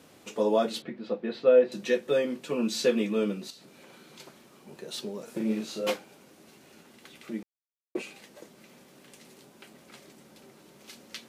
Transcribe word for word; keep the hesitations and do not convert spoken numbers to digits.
By the way, I just picked this up yesterday. It's a Jet Beam, two hundred seventy lumens. Look how small that thing is. Uh, it's pretty good.